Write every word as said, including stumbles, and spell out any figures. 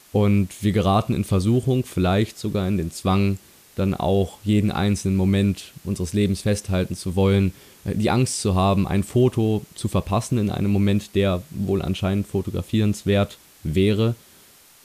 Und wir geraten in Versuchung, vielleicht sogar in den Zwang, dann auch jeden einzelnen Moment unseres Lebens festhalten zu wollen, die Angst zu haben, ein Foto zu verpassen in einem Moment, der wohl anscheinend fotografierenswert wäre.